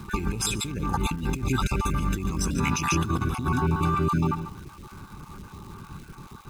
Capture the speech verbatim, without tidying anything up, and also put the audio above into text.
Et assurer la continuité des activités dans cette logique.